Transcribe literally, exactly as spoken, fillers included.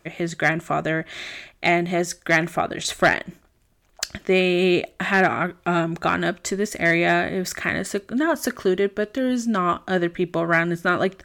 his grandfather and his grandfather's friend. They had um, gone up to this area. It was kind of sec- not secluded, but there was not other people around. It's not like